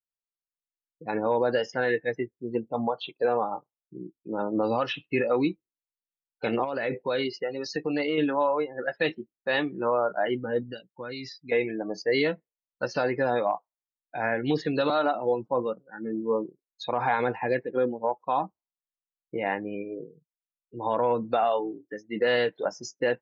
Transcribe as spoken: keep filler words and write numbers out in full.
يعني هو بدأ السنة اللي فاتت نزل كام ماتش كده، ما ما ما ظهرش كتير قوي. كان اه لعيب كويس يعني، بس كنا ايه اللي هو ايه، هيبقى فاتي فاهم، اللي هو لعيب هيبدأ كويس جاي من لمسية، بس بعد كده هيقع. آه، الموسم ده بقى لا، هو انفجر يعني. هو بصراحة عمل حاجات غير متوقعة يعني، مهارات بقى وتسديدات واسيستات.